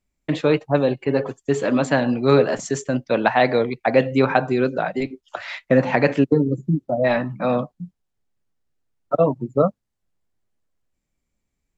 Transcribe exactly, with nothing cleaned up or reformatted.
كان شوية هبل كده، كنت تسأل مثلا جوجل اسيستنت ولا حاجة والحاجات دي وحد يرد عليك. كانت حاجات اللي هي بسيطة يعني. اه. اه بالظبط.